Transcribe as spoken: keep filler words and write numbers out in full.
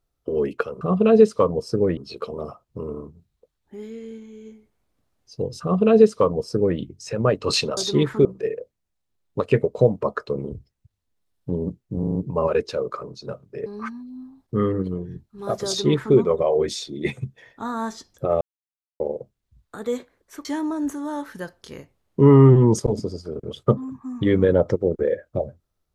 多いかな。サンフランシスコはもうすごい時かな。うん。へえ。そう、サンフランシスコはもうすごい狭い都市な、あ、でもシーフードは、で、まあ、結構コンパクトに、に、に回れちゃう感じなんうーで。ん。うん。あとまあじゃあでシーもその、フードが美味しい。ああ、しあの、あれ、そ、ジャーマンズワーフだっけ？うん、そうそうそうそう。うんうん有名なところで、はい。